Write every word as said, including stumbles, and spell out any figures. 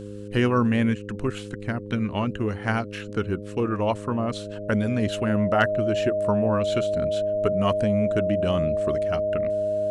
Taylor managed to push the captain onto a hatch that had floated off from us, and then they swam back to the ship for more assistance, but nothing could be done for the captain.